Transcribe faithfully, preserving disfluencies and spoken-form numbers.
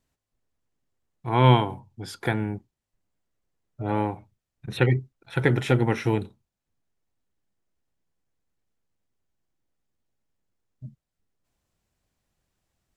اه بس كان. اه شكلك شكلك بتشجع برشلونة.